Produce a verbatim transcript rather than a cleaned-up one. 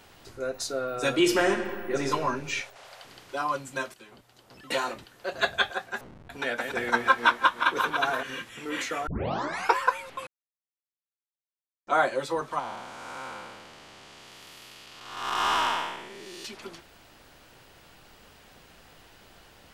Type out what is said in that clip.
That's, uh... Is that Beastman? Because yep. he's orange. That one's Neptune. You got him. Neptune. With my Mootron. Alright, there's Horde Prime. Shoot the...